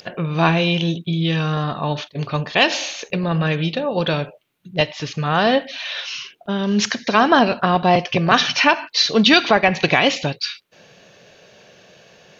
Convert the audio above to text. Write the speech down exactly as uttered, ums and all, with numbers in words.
weil ihr auf dem Kongress immer mal wieder oder letztes Mal ähm, Skriptdrama-Arbeit gemacht habt und Jörg war ganz begeistert.